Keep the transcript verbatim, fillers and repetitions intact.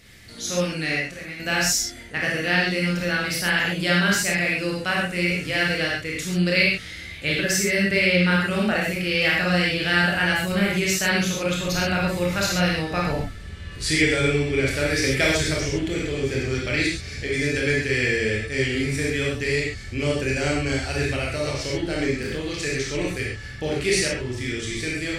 Son eh, tremendas. La catedral de Notre Dame está en llamas, se ha caído parte ya de la techumbre. El presidente Macron parece que acaba de llegar a la zona y está nuestro corresponsal Paco Forjas. Hola de nuevo, Paco. Sí, que tal, muy buenas tardes. El caos es absoluto en todo el centro de París. Evidentemente, el incendio de Notre Dame ha desbaratado absolutamente todo. Se desconoce por qué se ha producido ese incendio.